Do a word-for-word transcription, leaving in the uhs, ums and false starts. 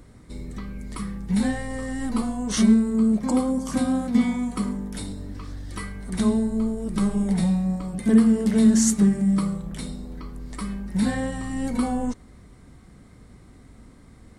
Nemôžu kochanú do domu privesti. Nemôžu